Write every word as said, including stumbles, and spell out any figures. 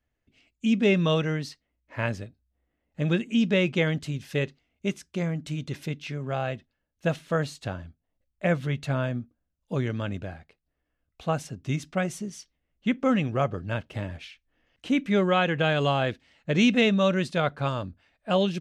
eBay Motors has it. And with eBay Guaranteed Fit, it's guaranteed to fit your ride the first time, every time, or your money back. Plus, at these prices, you're burning rubber, not cash. Keep your ride or die alive at ebay motors dot com. Eligible